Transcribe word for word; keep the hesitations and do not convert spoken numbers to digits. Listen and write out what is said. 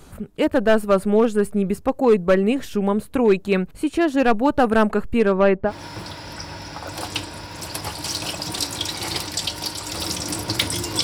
Это даст возможность не беспокоить больных шумом стройки. Сейчас же работа в рамках первого этапа.